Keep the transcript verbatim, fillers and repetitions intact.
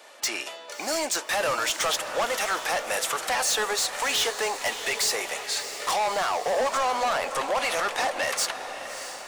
T. Millions of pet owners trust one eight hundred pet meds for fast service, free shipping, and big savings. Call now or order online from one eight hundred pet meds.